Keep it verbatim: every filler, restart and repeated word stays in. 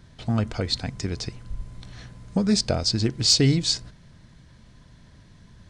apply post activity. What this does is it receives